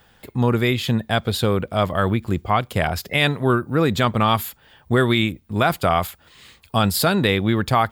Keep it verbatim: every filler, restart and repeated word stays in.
motivation episode of our weekly podcast. And we're really jumping off where we left off. On Sunday, we were talking